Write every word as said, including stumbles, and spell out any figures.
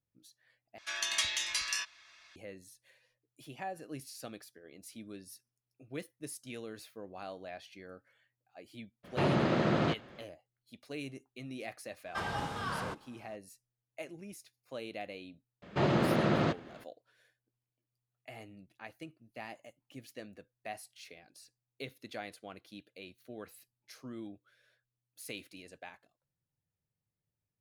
And he has he has at least some experience. He was with the Steelers for a while last year. Uh, he played in, eh, he played in the X F L, so he has at least played at a level. And I think that gives them the best chance if the Giants want to keep a fourth true safety as a backup.